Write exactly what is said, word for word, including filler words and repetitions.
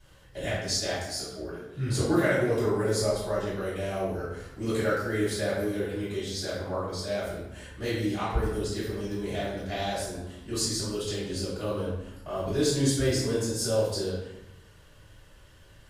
and have the staff to support it. Mm-hmm. So we're kind of going through a renaissance project right now where we look at our creative staff, we look at our communication staff, our marketing staff, and maybe operate those differently than we have in the past, and you'll see some of those changes upcoming. Uh, but this new space lends itself to